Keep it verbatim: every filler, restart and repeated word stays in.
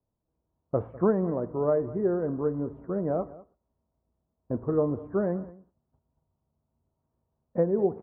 a string like right here and bring the string up and put it on the string, and it will